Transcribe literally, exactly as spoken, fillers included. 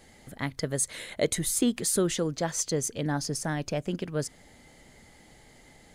activists uh, to seek social justice in our society. I think it was